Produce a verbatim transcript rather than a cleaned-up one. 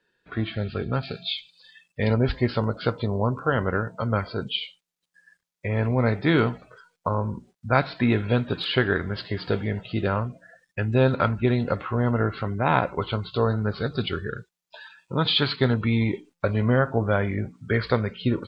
pre-translate message. And in this case, I'm accepting one parameter, a message. And when I do, um, that's the event that's triggered, in this case W M key down. And then I'm getting a parameter from that, which I'm storing in this integer here. And that's just going to be a numerical value based on the key that was